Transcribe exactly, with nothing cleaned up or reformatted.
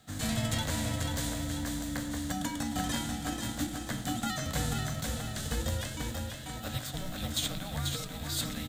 Avec son ambiance chaleureuse, le soleil